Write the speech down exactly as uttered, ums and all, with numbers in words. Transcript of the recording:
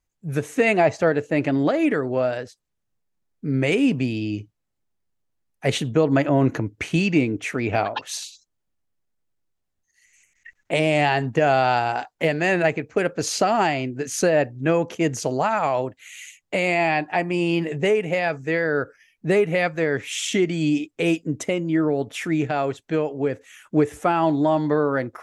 the thing I started thinking later was maybe I should build my own competing treehouse. And uh, and then I could put up a sign that said "No kids allowed," and I mean they'd have their they'd have their shitty eight and ten year old treehouse built with with found lumber and